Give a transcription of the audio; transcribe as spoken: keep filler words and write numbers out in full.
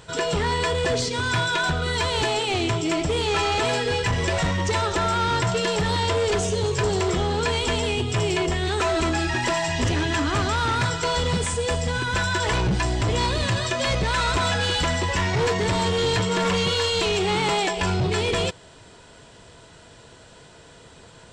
हर शाम एक देवी, जहाँ की हर सुबह एक रानी, जहाँ बरसता है रंगदानी, उधर मुड़ी है मेरी